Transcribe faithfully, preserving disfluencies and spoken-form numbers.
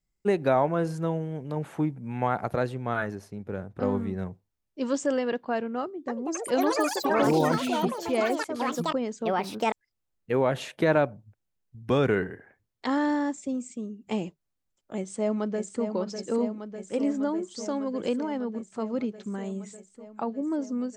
legal, mas não, não fui ma- atrás demais, assim, pra, pra Ah, ouvir, não. e você lembra qual era o nome da música? Eu não sou Eu super Eu fã de acho, B T S, mas eu conheço Eu acho que algumas. era. eu acho que era Butter. Ah, sim, sim. É. Essa é uma das que eu gosto. Eu, eles não são meu, gru- ele não é meu grupo favorito, mas algumas músicas